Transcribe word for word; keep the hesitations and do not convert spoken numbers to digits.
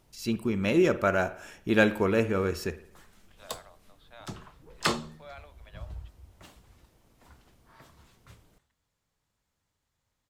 cinco y media para ir al colegio a veces. Claro, o sea, eso fue algo que me llamó mucho.